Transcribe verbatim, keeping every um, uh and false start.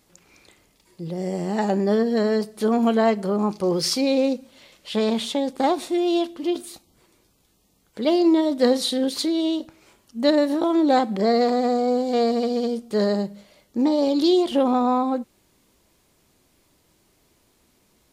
Le hanne dans la grande poussée cherche à fuir plus, pleine de soucis devant la bête, mais l'hironde